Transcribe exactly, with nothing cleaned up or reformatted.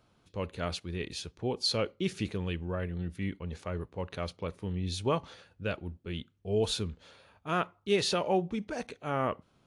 podcast without your support. So if you can leave a rating and review on your favourite podcast platform you use as well, that would be awesome. Uh, yeah, so I'll be back uh,